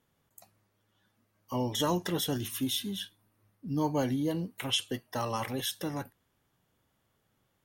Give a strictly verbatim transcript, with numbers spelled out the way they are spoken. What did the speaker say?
Els altres edificis no varien respecte a la resta de